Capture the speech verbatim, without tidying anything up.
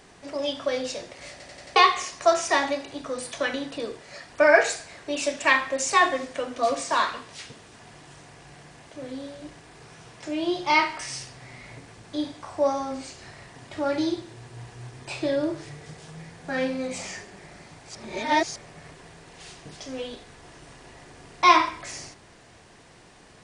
Equation. X plus seven equals twenty-two. First, we subtract the seven from both sides. three, three x equals twenty-two minus three x